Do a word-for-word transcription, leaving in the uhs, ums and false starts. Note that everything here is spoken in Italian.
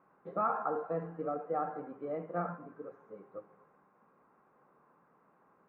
Va al Festival Teatri di Pietra di Grosseto.